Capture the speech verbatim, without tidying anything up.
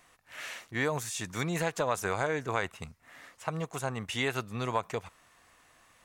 유영수 씨, 눈이 살짝 왔어요. 화요일도 화이팅. 삼육구사 님, 비에서 눈으로 바뀌어